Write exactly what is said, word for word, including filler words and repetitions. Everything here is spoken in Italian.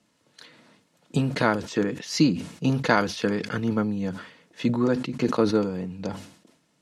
In carcere, sì, in carcere, anima mia, figurati che cosa orrenda.